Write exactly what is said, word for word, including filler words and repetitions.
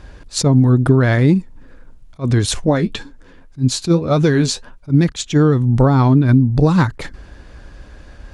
Some were gray, others white, and still others a mixture of brown and black.